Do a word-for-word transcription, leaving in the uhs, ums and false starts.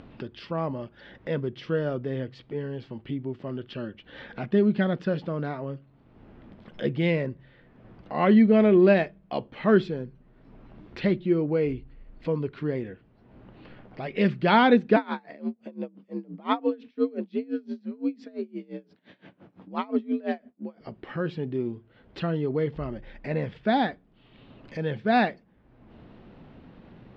the trauma and betrayal they experienced from people from the church. I think we kind of touched on that one. Again, are you going to let a person take you away from the Creator? Like, if God is God, and the, and the Bible is true, and Jesus is who we say he is, why would you let what a person do turn you away from it? And in fact, and in fact,